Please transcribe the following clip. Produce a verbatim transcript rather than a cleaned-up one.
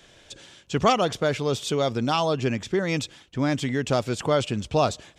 to product specialists who have the knowledge and experience to answer your toughest questions. Plus,